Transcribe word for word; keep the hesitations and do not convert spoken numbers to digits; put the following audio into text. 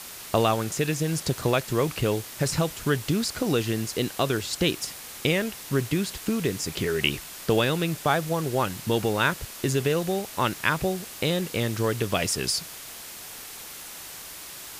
Allowing citizens to collect roadkill has helped reduce collisions in other states and reduced food insecurity. The Wyoming five one one mobile app is available on Apple and Android devices.